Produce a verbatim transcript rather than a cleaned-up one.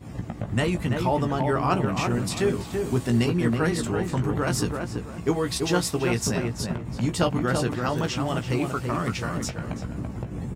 Now you can now call you can them call on your auto insurance, insurance too, with the Name Your Price tool from Progressive. Progressive. It works it just, works the, way just the way it sounds. You tell Progressive, you tell Progressive how much you want to pay for car insurance. insurance.